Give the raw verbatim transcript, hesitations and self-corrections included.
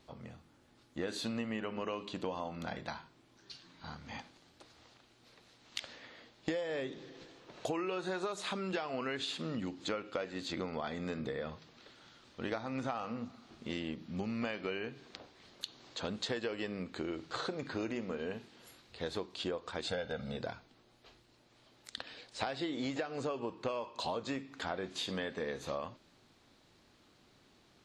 예수님 이름으로 기도하옵나이다. 아멘. 예, 골로새서 삼 장 오늘 십육 절까지 지금 와 있는데요. 우리가 항상 이 문맥을, 전체적인 그 큰 그림을 계속 기억하셔야 됩니다. 사실 이 장서부터 거짓 가르침에 대해서